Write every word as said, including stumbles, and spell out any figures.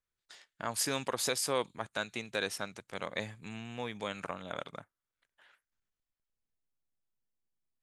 Ha sido un proceso bastante interesante, pero es muy buen ron, la verdad.